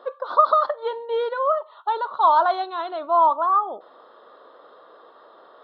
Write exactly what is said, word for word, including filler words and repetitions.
ก็ยินดีด้วย เฮ้ย แล้วขออะไรยังไงไหนบอกเล่า?